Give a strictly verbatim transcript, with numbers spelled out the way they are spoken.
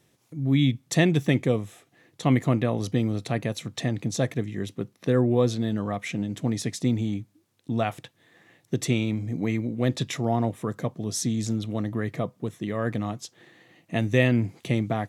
We tend to think of Tommy Condell as being with the Ticats for ten consecutive years, but there was an interruption. In twenty sixteen, he left the team. We went to Toronto for a couple of seasons, won a Grey Cup with the Argonauts, and then came back